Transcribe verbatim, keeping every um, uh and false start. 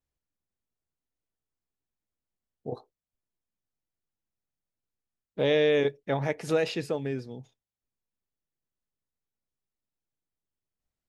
Pô, É, é um hack slashzão mesmo.